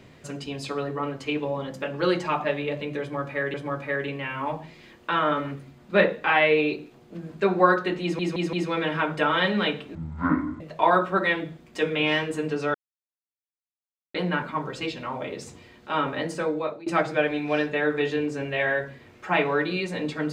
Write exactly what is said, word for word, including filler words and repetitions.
some teams to really run the table, and it's been really top heavy. I think there's more parity, there's more parity now. Um, but I, the work that these, these, these women have done, like our program demands and deserves in that conversation always. Um, and so what we talked about, I mean, one of their visions and their priorities in terms